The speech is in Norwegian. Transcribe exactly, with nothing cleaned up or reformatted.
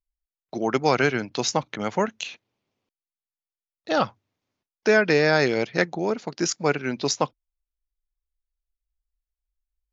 Går du bare rundt og snakker med folk? Ja, det er det jeg gjør. Jeg går faktisk bare rundt og snakker.